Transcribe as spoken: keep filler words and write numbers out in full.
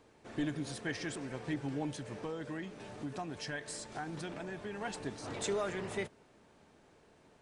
Been looking suspicious. We've had people wanted for burglary. We've done the checks, and um, and they've been arrested. two hundred and fifty